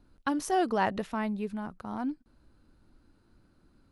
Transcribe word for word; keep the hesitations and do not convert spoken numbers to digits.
I'm so glad to find you've not gone.